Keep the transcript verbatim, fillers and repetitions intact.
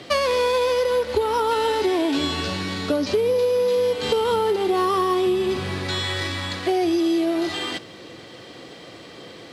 il cuore, così volerai e io